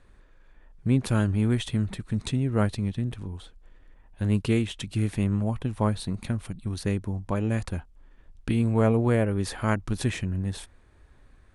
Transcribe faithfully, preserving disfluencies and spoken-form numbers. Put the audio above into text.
Meantime he wished him to continue writing at intervals, and engaged to give him what advice and comfort he was able by letter, being well aware of his hard position and his